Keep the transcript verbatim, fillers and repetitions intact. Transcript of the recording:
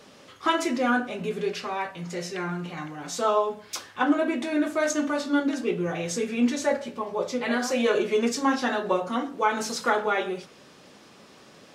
hunt it down and give it a try and test it out on camera. So I'm gonna be doing the first impression on this baby right here. So if you're interested, keep on watching. And also, yo, if you're new to my channel, welcome. Why not subscribe while you're here?